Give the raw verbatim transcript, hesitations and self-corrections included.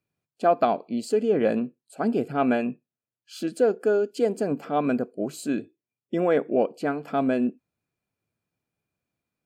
教导以色列人，传给他们，使这歌见证他们的不是，因为我将他们